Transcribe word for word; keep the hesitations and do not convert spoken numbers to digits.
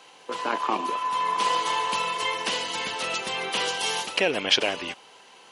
Hangja. Kellemes rádió.